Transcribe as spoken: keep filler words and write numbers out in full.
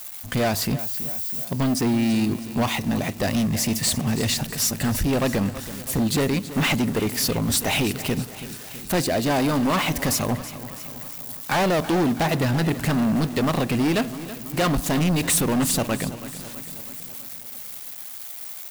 قياسي، أظن زي واحد من العدائين نسيت اسمه، هذه أشهر قصة، كان في رقم في الجري ما حد يقدر يكسره مستحيل كذا، فجأة جاء يوم واحد كسره، على طول بعدها ما أدري بكم مدة مرة قليلة قاموا الثانيين يكسروا نفس الرقم.